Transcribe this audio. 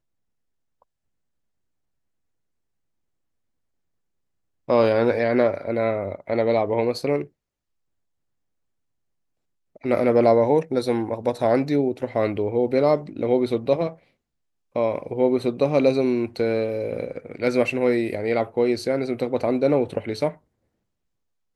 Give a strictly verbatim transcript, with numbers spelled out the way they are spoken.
اه يعني يعني انا انا انا بلعب اهو مثلا. انا انا بلعب اهو، لازم اخبطها عندي وتروح عنده وهو بيلعب، لو هو بيصدها. اه وهو بيصدها لازم ت... لازم عشان هو ي- يعني يلعب كويس، يعني لازم تخبط عندنا وتروح لي، صح؟